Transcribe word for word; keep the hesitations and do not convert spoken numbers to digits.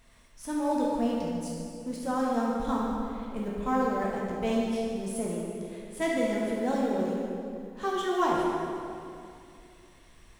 Some old acquaintance, who saw young Pump in the parlor at the bank in the city, said to him familiarly, "How's your wife?"